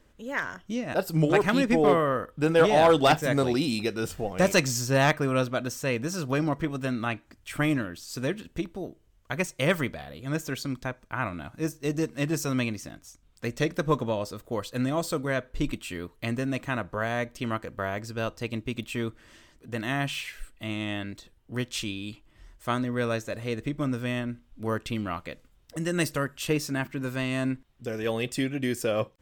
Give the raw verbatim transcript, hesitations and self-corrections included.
Yeah. Yeah. That's more like, how people, many people are, than there yeah, are left exactly. in the league at this point. That's exactly what I was about to say. This is way more people than, like, trainers. So they're just people, I guess everybody, unless there's some type, I don't know. It's, it, it, it just doesn't make any sense. They take the Pokeballs, of course, and they also grab Pikachu, and then they kind of brag, Team Rocket brags about taking Pikachu. Then Ash and Richie finally realize that, hey, the people in the van were Team Rocket. And then they start chasing after the van. They're the only two to do so.